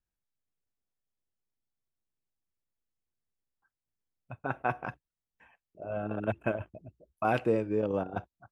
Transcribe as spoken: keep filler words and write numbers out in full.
Ah, pra atender lá.